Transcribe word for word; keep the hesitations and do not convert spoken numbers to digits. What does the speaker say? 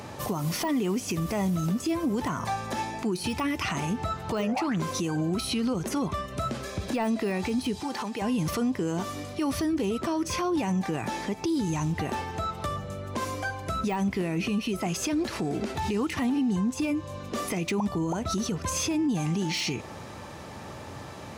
广泛流行的民间舞蹈，不需搭台，观众也无需落座。秧歌根据不同表演风格，又分为高跷秧歌和地秧歌。秧歌孕育在乡土，流传于民间，在中国已有千年历史。